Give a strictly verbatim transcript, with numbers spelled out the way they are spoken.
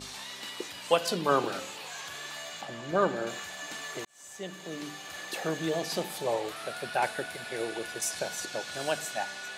What's a murmur? A murmur is simply turbulence of flow that the doctor can hear with his stethoscope. Now what's that?